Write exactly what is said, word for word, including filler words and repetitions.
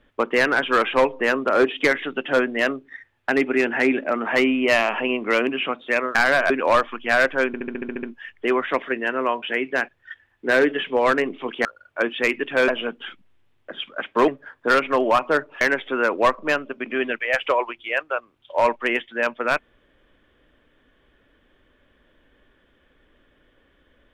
But then, as a result, then the outskirts of the town, then anybody on high on high uh, hanging ground, as such, then or Falkirk town, they were suffering then alongside that. Now this morning, Falkirk outside the town, as it it's, it's broken, there is no water. Fairness to the workmen, they've been doing their best all weekend, and all praise to them for that.